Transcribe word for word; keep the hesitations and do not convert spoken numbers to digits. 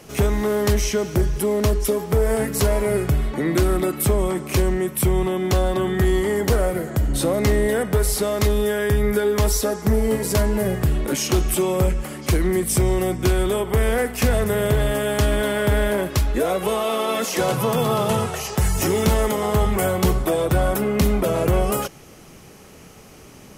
که نمیشه بدون تو بگذره، این دل توه که میتونه منو میبره، ثانیه به ثانیه این دل واسد میزنه، عشق توه که میتونه دلو بکنه. یواش یواش جونم عمرمو دادم براش.